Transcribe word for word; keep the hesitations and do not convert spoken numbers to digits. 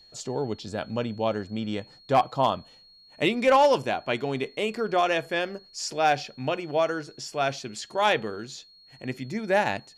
store, which is at muddy waters media dot com. And you can get all of that by going to anchor.fm slash muddywaters slash subscribers. And if you do that,